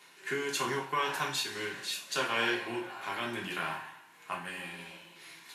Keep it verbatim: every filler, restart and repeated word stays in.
그 정욕과 탐심을 십자가에 못 박았느니라. 아멘.